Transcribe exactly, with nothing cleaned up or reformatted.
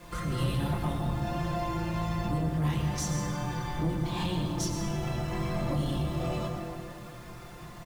Creator all, we write, we paint, we